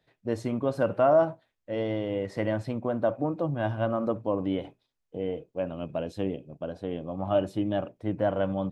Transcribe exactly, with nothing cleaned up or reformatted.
De cinco acertadas, eh, serían cincuenta puntos, me vas ganando por diez. Eh, bueno, me parece bien, me parece bien. Vamos a ver si, me, si te remonto.